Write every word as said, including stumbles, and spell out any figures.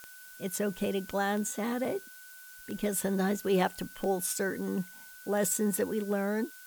it's okay to glance at it because sometimes we have to pull certain lessons that we learn.